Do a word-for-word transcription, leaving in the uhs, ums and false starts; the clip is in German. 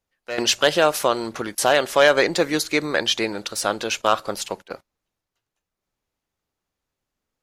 Wenn Sprecher von Polizei und Feuerwehr Interviews geben, entstehen interessante Sprachkonstrukte.